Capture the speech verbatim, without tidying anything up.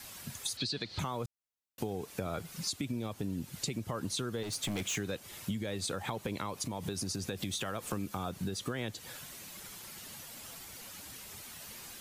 specific policy people uh, speaking up and taking part in surveys to make sure that you guys are helping out small businesses that do start up from uh, this grant.